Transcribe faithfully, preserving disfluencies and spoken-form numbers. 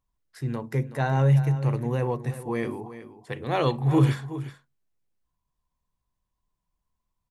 sino que cada vez que estornude bote fuego. Sería una locura.